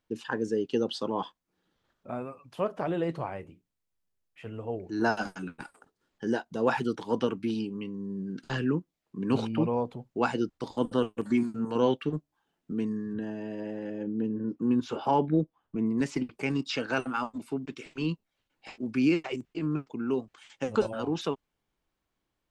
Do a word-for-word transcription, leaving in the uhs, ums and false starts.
في حاجة زي كده بصراحة. أنا اتفرجت عليه لقيته عادي، مش اللي هو. لا لا لا، ده واحد اتغدر بيه من أهله، من من أخته. مراته. واحد اتغدر بيه من مراته، من آه، من من صحابه، من الناس اللي كانت شغالة معاه المفروض بتحميه، وبينتقم من كلهم. هي قصة اه. مهروسة